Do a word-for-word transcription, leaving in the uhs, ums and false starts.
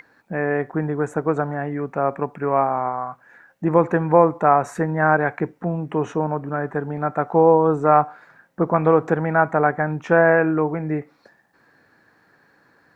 E quindi questa cosa mi aiuta proprio a di volta in volta a segnare a che punto sono di una determinata cosa, poi quando l'ho terminata la cancello, quindi